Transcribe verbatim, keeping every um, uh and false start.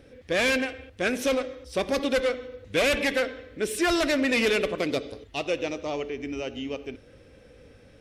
පෑන, පැන්සල, සපත්තු දෙක, බෑග් එක මේ සියල්ලගේ මිල ඉහළට පටන් ගත්තා. අද ජනතාවට එදිනදා ජීවත් වෙන